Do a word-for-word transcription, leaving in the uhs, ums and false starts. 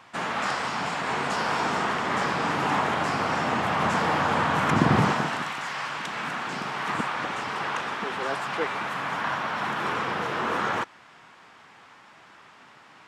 So that's the trick.